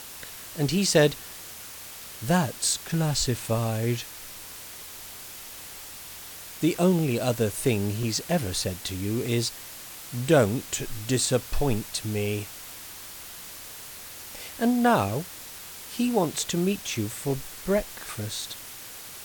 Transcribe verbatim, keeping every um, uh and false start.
And he said, "That's classified." The only other thing he's ever said to you is, "Don't disappoint me." And now he wants to meet you for breakfast.